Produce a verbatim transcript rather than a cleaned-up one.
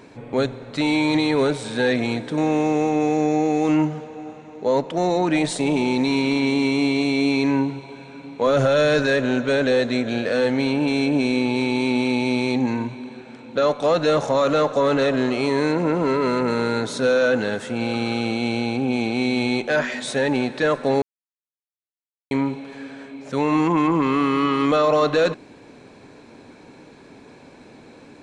والتين والزيتون وطور سينين وهذا البلد الأمين لقد خلقنا الإنسان في أحسن تقويم ثم ردد